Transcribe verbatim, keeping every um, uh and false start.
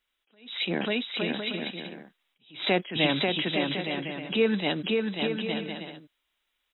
Place here, place here, place here. He said to them, he said to them, give them, give them, give them.